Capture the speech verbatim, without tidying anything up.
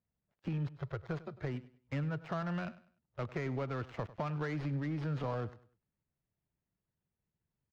teams to participate in the tournament, okay, whether it's for fundraising reasons or